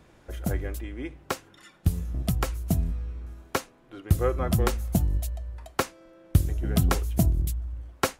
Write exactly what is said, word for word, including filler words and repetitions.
I G N T V. This has been Bharat Nagpal. Thank you guys for watching.